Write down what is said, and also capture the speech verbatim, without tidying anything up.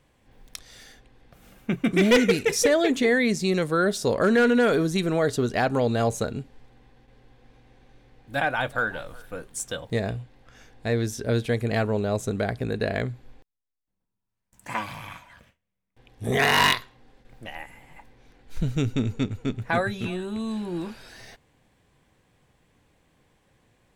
Maybe. Sailor Jerry's Universal. Or no, no, no. It was even worse. It was Admiral Nelson. That I've heard of, but still. Yeah. I was I was drinking Admiral Nelson back in the day. How are you?